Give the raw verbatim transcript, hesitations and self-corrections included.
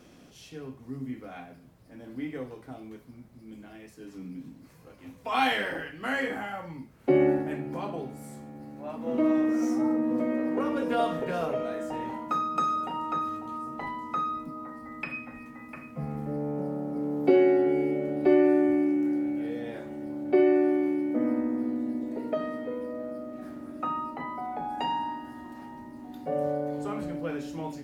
chill, groovy vibe. And then Wego will come with maniacism and fucking fire and mayhem and bubbles. Bubbles. Rub-a-dub-dub, I say.